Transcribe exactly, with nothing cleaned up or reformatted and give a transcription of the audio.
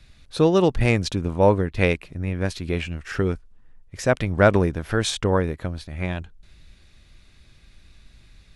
So little pains do the vulgar take in the investigation of truth, accepting readily the first story that comes to hand.